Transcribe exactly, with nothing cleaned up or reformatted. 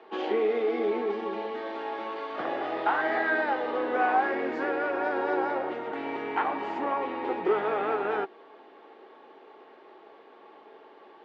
I am a riser out from the blood.